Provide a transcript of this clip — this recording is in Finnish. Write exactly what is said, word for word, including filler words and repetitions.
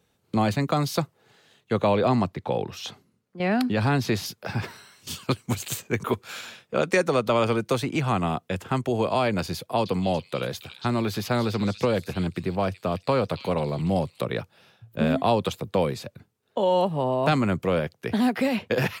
naisen kanssa, joka oli ammattikoulussa. Yeah. Ja hän siis, tietyllä tavalla se oli tosi ihanaa, että hän puhui aina siis auton moottoreista. Hän oli siis, hän oli semmoinen projekti, hänen piti vaihtaa Toyota Corollan moottoria mm. ä, autosta toiseen. Oho. Tämmöinen projekti. Okei. Okay.